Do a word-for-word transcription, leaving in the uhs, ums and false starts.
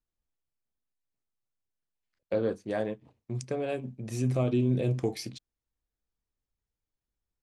Evet yani muhtemelen dizi tarihinin en toksik